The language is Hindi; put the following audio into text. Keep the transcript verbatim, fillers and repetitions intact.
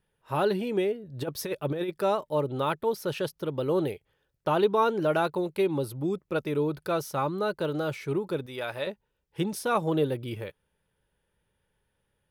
हाल ही में, जब से अमेरिका और नाटो सशस्त्र बलों ने तालिबान लड़ाकों के मजबूत प्रतिरोध का सामना करना शुरू कर दिया है, हिंसा होने लगी है।